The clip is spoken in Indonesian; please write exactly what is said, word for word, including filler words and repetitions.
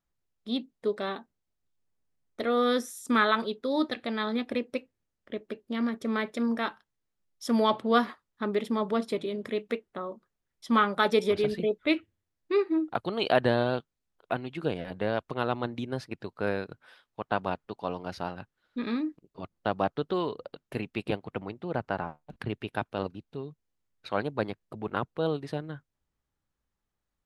Gitu, Kak. Terus Malang itu terkenalnya keripik. Keripiknya macem-macem, Kak. Semua buah, hampir semua buah jadiin keripik, tau. Semangka jadi Masa jadiin sih? keripik. Mhm. Aku nih ada anu juga ya, ada pengalaman dinas gitu ke Kota Batu kalau nggak salah. Mhm. Kota Batu tuh keripik yang kutemuin tuh rata-rata keripik apel gitu. Soalnya banyak kebun apel di sana.